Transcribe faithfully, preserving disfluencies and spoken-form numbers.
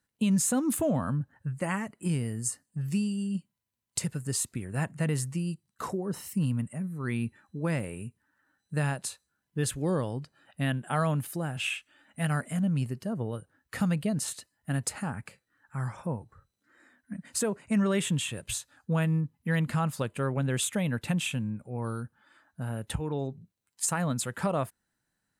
in some form, that is the tip of the spear. That that is the core theme in every way that this world and our own flesh and our enemy, the devil, come against and attack our hope. Right? So in relationships, when you're in conflict or when there's strain or tension or uh, total silence or cutoff,